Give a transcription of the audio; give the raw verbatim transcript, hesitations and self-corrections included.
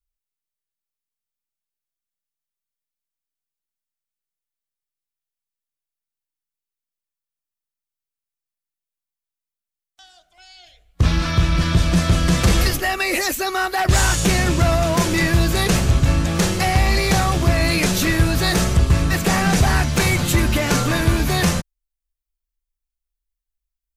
Let me hear some of that rock and roll music. Any old way you choose it. It's kind of backbeat, you can't lose it.